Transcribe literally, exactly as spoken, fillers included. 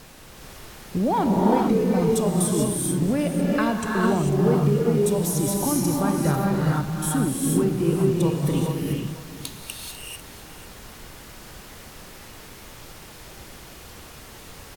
one wey dey on top two wey add one wey dey on top six come divide am na two wey dey on top three.